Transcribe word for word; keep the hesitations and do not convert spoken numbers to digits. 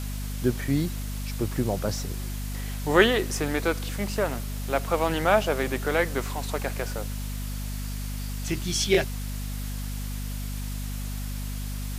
Depuis, je ne peux plus m'en passer. Vous voyez, c'est une méthode qui fonctionne. La preuve en image avec des collègues de France trois Carcassonne. C'est ici à